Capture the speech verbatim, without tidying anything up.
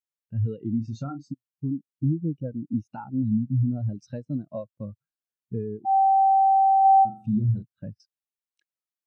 der hedder Elise Sørensen. Hun udvikler den i starten af nitten halvtredserne og for øh, fireoghalvtreds.